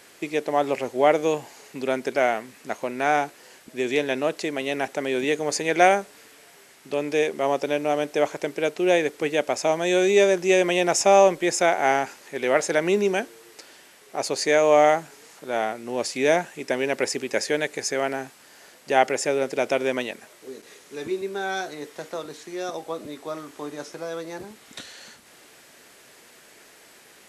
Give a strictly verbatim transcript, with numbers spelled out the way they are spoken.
Hay que tomar los resguardos durante la, la jornada de hoy día en la noche y mañana hasta mediodía, como señalaba, donde vamos a tener nuevamente bajas temperaturas y después ya pasado mediodía del día de mañana sábado empieza a elevarse la mínima, asociado a la nubosidad y también a precipitaciones que se van a ya apreciar durante la tarde de mañana. ¿La mínima está establecida o cuál, y cuál podría ser la de mañana?